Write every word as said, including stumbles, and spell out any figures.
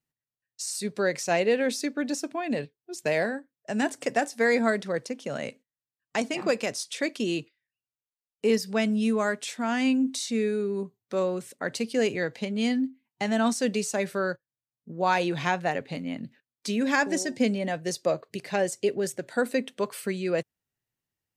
super excited or super disappointed. It was there. And that's that's very hard to articulate. I think yeah. what gets tricky is when you are trying to both articulate your opinion and then also decipher why you have that opinion. Do you have cool. this opinion of this book because it was the perfect book for you at